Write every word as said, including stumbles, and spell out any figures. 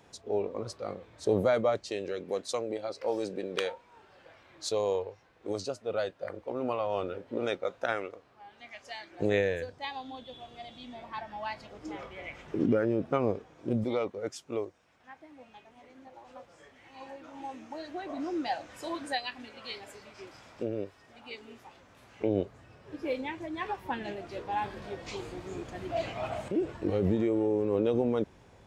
It's all, understand? So vibe had changed, right? But Songbe has always been there. So it was just the right time. Come on, come make a time. Yeah. So time I'm gonna be more hard on watch it time direct. But you can't you do go explode. Where where be no melt. So we say I'm making a video. Mhm. Video me. Mhm. Okay, nyaka nyaka fan la je bara video ko ko tadi. My video no nego man